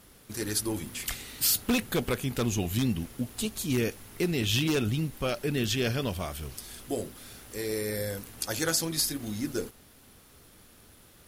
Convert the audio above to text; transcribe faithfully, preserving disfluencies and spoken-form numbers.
interesse do ouvinte. Explica para quem está nos ouvindo o que, que é energia limpa, energia renovável. Bom, é, a geração distribuída